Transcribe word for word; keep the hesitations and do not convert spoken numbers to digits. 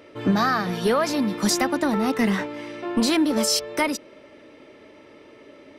まあ用心に越したことはないから準備はしっかり。